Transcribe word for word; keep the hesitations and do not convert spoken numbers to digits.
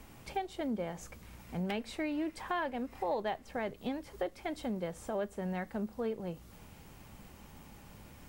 tension disc, and make sure you tug and pull that thread into the tension disc so it's in there completely.